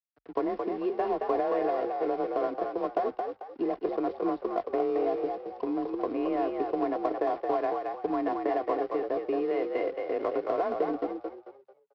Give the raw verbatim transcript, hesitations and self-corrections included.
ponen sillitas afuera de, la, de los restaurantes como tal, y las personas toman su café, así, comen su comida, así como en la parte de afuera, como en la acera, por decirlo así, de, de, de los restaurantes. Entonces,